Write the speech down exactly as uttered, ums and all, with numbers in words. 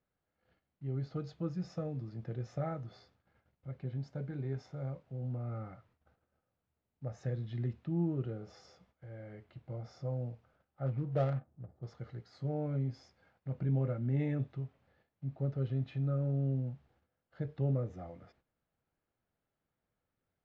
E eu estou à disposição dos interessados para que a gente estabeleça uma, uma série de leituras é, que possam ajudar nas suas reflexões, no aprimoramento, enquanto a gente não retoma as aulas.